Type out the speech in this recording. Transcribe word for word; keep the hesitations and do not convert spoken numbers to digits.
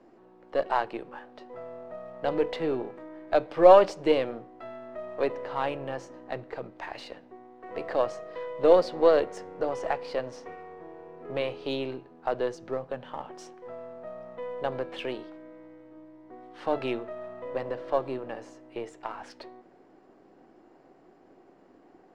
the argument. Number two, approach them with kindness and compassion, because those words, those actions may heal others' broken hearts. Number three, forgive when the forgiveness is asked.